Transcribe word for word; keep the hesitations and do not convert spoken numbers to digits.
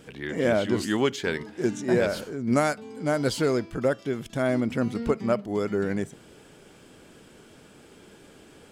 You're, yeah, just, you're woodshedding. It's yeah, That's... not not necessarily productive time in terms of putting up wood or anything.